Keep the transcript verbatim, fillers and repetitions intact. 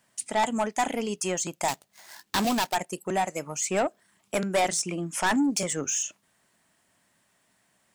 mostrar molta religiositat, amb una particular devoció envers l'Infant Jesús.